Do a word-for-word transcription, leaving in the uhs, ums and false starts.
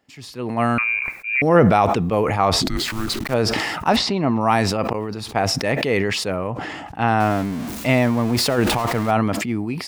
interested to learn more about the boathouse districts because I've seen them rise up over this past decade or so. Um, and when we started talking about them a few weeks